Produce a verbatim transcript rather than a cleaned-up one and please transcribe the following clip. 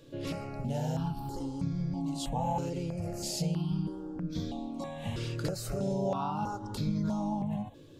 Nothing is what it seems, 'cause we're walking on